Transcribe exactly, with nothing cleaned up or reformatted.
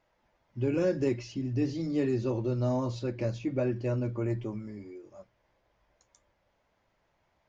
De l'index il désignait les ordonnances qu'un subalterne collait au mur.